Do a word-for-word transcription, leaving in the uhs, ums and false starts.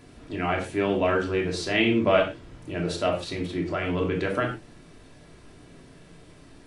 you know, I feel largely the same, but, you know, the stuff seems to be playing a little bit different.